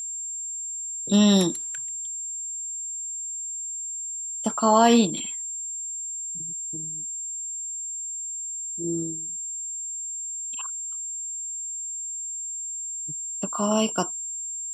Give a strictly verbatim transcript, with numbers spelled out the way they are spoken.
うん。じゃ、かわいいね。うん。うん。じゃ、かわいかった。